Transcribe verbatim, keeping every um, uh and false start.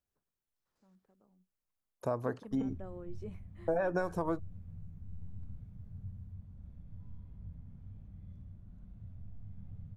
Então tá bom. Tava Tu que aqui. manda hoje. É, não, tava.